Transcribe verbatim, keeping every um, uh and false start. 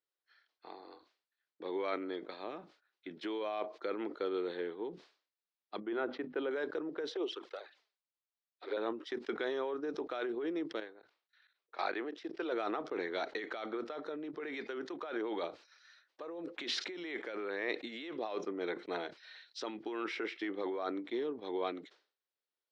हाँ, भगवान ने कहा कि जो आप कर्म कर रहे हो, अब बिना चित्त लगाए कर्म कैसे हो सकता है? अगर हम चित्त कहीं और दे तो कार्य हो ही नहीं पाएगा। कार्य में चित्त लगाना पड़ेगा, एकाग्रता करनी पड़ेगी, तभी तो कार्य होगा। पर हम किसके लिए कर रहे हैं, ये भाव तुम्हें रखना है। संपूर्ण सृष्टि भगवान की है और भगवान की